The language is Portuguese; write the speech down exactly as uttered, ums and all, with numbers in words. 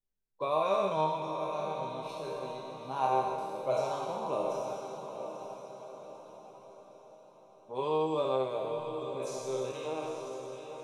Qual é o nome do protagonista de Naruto? Vou fazer o nome completo. Boa! Vencedor aí.